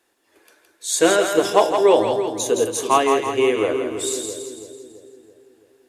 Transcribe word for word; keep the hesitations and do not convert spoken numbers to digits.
Serve the hot rum to the tired heroes.